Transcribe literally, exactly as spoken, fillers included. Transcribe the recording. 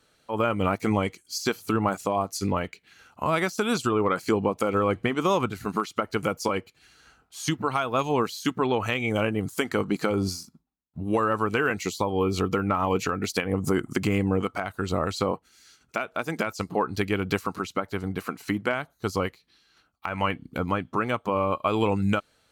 tell them, and I can like sift through my thoughts and like, oh, I guess it is really what I feel about that. Or like maybe they'll have a different perspective that's like super high level or super low hanging that I didn't even think of, because wherever their interest level is or their knowledge or understanding of the, the game or the Packers are. So that, I think that's important to get a different perspective and different feedback, because like I might, I might bring up a, a little nut